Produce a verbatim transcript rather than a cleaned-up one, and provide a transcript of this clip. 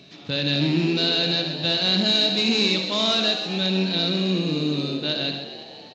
فلما نبأها به قالت من أنبأك